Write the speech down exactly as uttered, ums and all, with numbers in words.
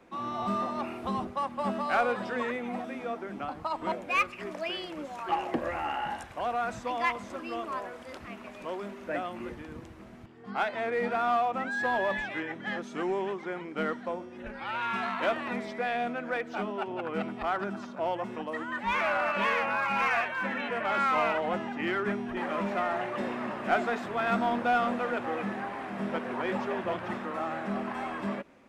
Had a dream the other night. Oh, that's clean water. All right. Thought I saw some runoff flowing down the hill. I eddied out and saw upstream the Sewells in their boat. Ethel, Stan, and Rachel and pirates all afloat. And then I saw a tear in Peanut's eye as they swam on down the river. But Rachel, don't you cry.